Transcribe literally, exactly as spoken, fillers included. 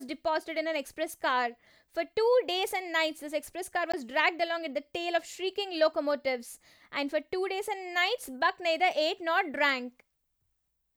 deposited in an express car. For two days and nights, this express car was dragged along at the tail of shrieking locomotives. And for two days and nights, Buck neither ate nor drank.